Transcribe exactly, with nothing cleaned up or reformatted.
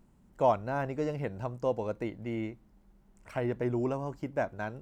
ก่อนหน้านี้ก็ยังเห็นทำตัวปกติดีใครจะไปรู้แล้วว่าเขาคิดแบบนั้น